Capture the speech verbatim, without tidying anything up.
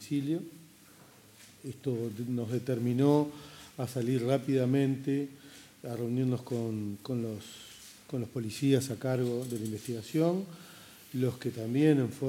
domicilio. Esto nos determinó a salir rápidamente, a reunirnos con, con, los, con los policías a cargo de la investigación, los que también en forma